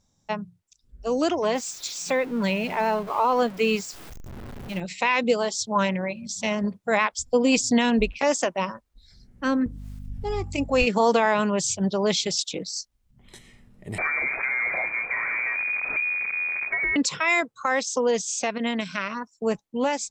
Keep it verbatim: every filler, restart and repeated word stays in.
Um, the littlest, certainly, of all of these, you know, fabulous wineries, and perhaps the least known because of that. Um, but I think we hold our own with some delicious juice. And the entire parcel is seven and a half with less